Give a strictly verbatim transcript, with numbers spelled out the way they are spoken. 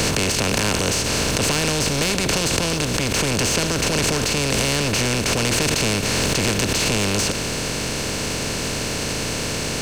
based on Atlas. The finals may be postponed between December twenty fourteen and June twenty fifteen to give the teams